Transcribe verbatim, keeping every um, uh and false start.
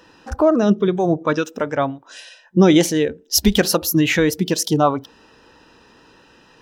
Хардкорный, он по-любому попадет в программу. Но если спикер, собственно, еще и спикерские навыки